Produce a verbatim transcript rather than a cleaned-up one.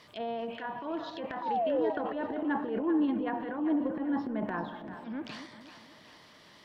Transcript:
ε, καθώς και τα κριτήρια τα οποία πρέπει να πληρούν οι ενδιαφερόμενοι που θέλουν να συμμετάσχουν. Mm-hmm.